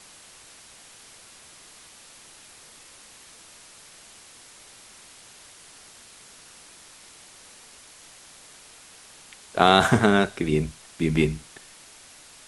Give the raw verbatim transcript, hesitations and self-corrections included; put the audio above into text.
Ah, qué bien, bien, bien.